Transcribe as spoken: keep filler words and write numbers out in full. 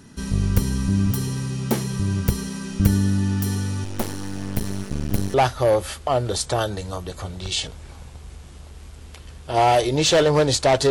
Lack of understanding of the condition. Uh, initially when it started,